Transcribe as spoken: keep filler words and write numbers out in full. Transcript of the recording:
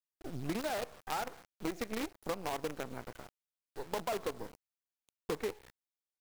Lignite are basically from northern Karnataka, the bulk of them. Okay.